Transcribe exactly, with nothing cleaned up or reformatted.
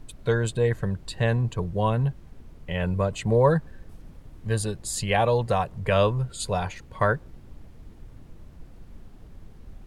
Thursday from ten to one, and much more. Visit seattle dot gov slash park.